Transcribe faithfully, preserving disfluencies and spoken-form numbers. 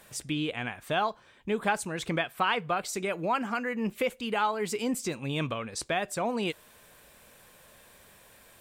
S B N F L. New customers can bet five bucks to get one hundred fifty dollars instantly in bonus bets only at